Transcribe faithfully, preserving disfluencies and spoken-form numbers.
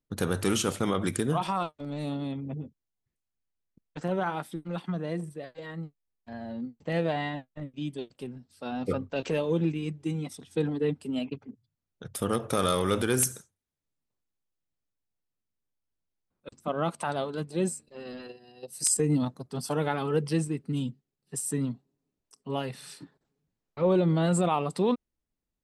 ما تابعتلوش افلام قبل كده؟ صراحة م- م- بتابع أفلام لأحمد عز يعني. آه، متابع يعني فيديو كده ف... فأنت كده قول لي إيه الدنيا في الفيلم ده يمكن يعجبني. اتفرجت على اولاد رزق. اتفرجت على أولاد رزق آه، في السينما، كنت بتفرج على أولاد رزق اتنين في السينما لايف أول لما نزل على طول.